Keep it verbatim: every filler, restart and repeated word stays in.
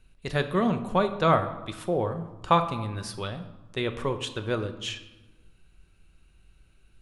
It had grown quite dark before, talking in this way, they approached the village.